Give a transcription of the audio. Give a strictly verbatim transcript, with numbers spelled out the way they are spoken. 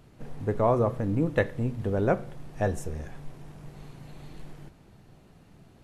because of a new technique developed elsewhere.